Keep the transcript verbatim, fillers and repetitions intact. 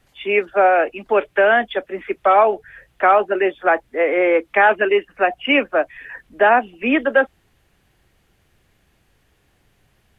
importante, a principal causa legislativa, é, casa legislativa da vida das